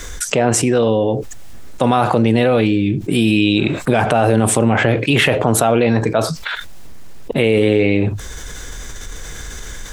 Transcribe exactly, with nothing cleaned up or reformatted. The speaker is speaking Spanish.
que han sido tomadas con dinero y, y gastadas de una forma irresponsable en este caso. Eh,